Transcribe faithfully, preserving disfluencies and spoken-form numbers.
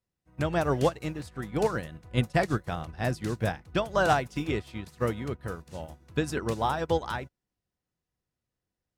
No matter what industry you're in, Integricom has your back. Don't let I T issues throw you a curveball. Visit Reliable I T.